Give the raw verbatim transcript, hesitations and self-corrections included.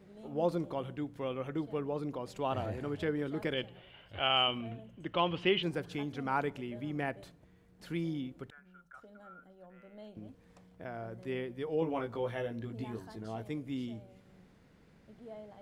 wasn't called Hadoop World, or Hadoop World wasn't called Strata, you know, whichever you look at it. Um, the conversations have changed dramatically. We met three potential customers. Uh, they, they all want to go ahead and do deals, you know. I think the